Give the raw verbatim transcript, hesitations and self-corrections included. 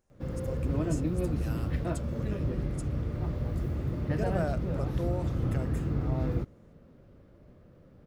워낙 능력이 있으니까. Первое про то, как